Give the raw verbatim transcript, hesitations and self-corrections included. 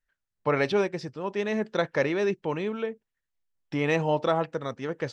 por el hecho de que si tú no tienes el Transcaribe disponible, tienes otras alternativas que